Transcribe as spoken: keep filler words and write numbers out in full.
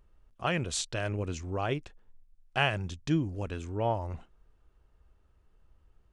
I understand what is right and do what is wrong.